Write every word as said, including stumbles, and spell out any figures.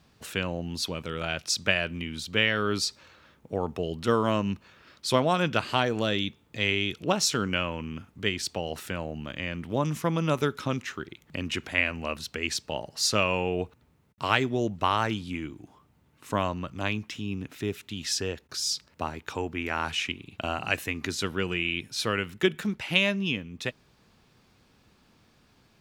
films, whether that's Bad News Bears or Bull Durham. So I wanted to highlight a lesser-known baseball film, and one from another country, and Japan loves baseball. So, I Will Buy You, from nineteen fifty-six, by Kobayashi, uh, I think is a really sort of good companion to